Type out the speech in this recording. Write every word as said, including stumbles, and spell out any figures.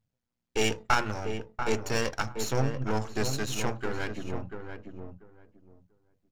et Anand étaient absents lors de ce championnat du monde.